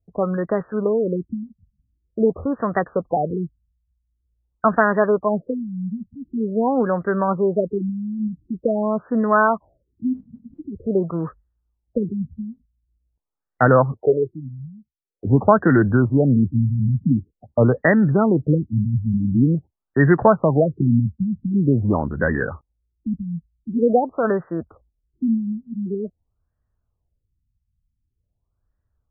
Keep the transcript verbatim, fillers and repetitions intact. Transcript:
comme le cassoulet et les thym. Les prix sont acceptables. Enfin, j'avais pensé à une décision où l'on peut manger japonais, mexicain, chinois, tous les goûts. Alors, je crois que le deuxième lui plaît. Elle aime bien les plats légumes, et je crois savoir qu'elle aime plus de viande d'ailleurs. Je regarde sur le site.